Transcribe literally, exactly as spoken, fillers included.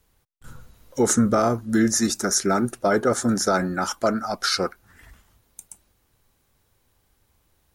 Offenbar will sich das Land weiter von seinen Nachbarn abschotten.